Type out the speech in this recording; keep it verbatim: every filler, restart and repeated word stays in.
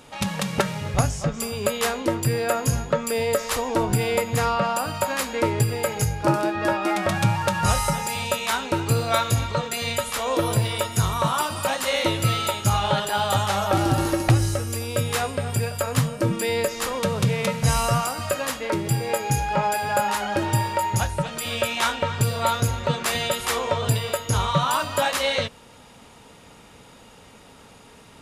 भस्मी अंग अंग में सोहे नाग गले में काला, भस्मी अंग अंग में सोहे नाग गले में काला, भस्मी अंग अंग में सोहे नाग गले में काला, भस्मी अंग अंग में सोहे नाग गले।